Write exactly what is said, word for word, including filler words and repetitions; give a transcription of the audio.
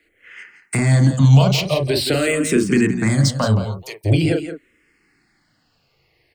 And much of the science has been advanced by work that we have